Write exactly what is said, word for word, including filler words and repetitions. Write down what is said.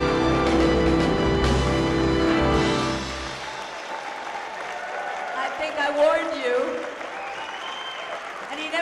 I think I warned you.